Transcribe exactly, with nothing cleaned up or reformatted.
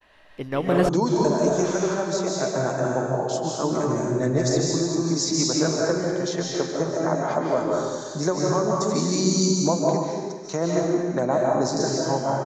إن هم يا لازم. دود انا اي حاجه فيها بس انا انا ببقى مبسوط قوي. انا انا نفسي كل بي سي مثلا بتعمل كشركه بتعمل العاب حلوه دي، لو اتعرضت في ماركت كامل لالعاب لذيذه هتتوقع